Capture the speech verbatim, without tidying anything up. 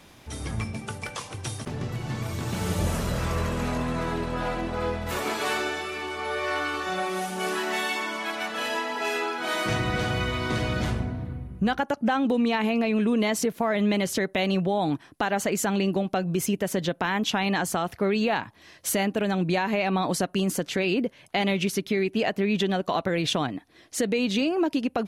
Nakatakdang bumiyahe ngayong Lunes si Foreign Minister Penny Wong para sa isang linggong pagbisita sa Japan, China at South Korea. Sentro ng biyahe ang mga usapin sa trade, energy security at regional cooperation. Sa Beijing, makikipag